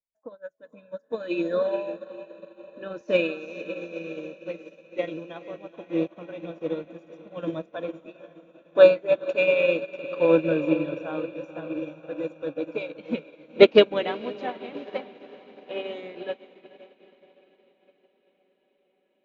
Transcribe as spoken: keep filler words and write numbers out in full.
cosas, pues, hemos podido, no sé, eh, pues, de alguna forma convivir con rinocerontes, que es como lo más parecido. Puede ser que que con los dinosaurios también, pues, después de que de que muera mucha gente, eh, los